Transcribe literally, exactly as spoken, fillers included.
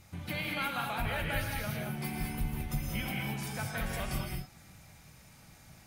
Queima a labareda este ano e o busca-pé sozinho.